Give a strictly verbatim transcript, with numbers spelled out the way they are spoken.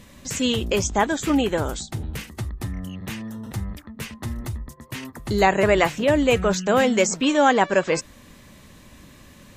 Sí, Estados Unidos. La revelación le costó el despido a la profesora.